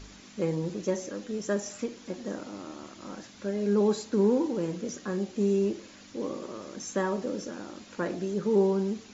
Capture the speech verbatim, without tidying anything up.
Then we just we just sit at the uh, very low stool where this auntie will sell those uh fried bee-hoon